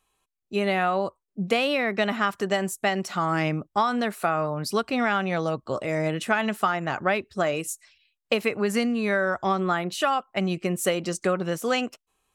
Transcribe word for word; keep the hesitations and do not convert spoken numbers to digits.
you know, they are going to have to then spend time on their phones, looking around your local area to trying to find that right place. If it was in your online shop and you can say, just go to this link,